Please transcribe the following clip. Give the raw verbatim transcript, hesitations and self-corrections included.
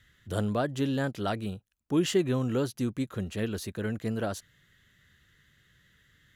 धनबाद जिल्ल्यांत लागीं, पयशे घेवन लस दिवपी खंयचेंय लसीकरण केंद्र आसा?